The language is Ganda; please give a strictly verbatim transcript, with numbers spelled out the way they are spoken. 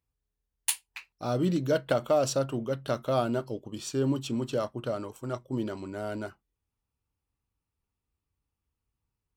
abiri gattako asatu gattako ana okubiseemu kimu kyakutaano ofuna kkumi na munaana.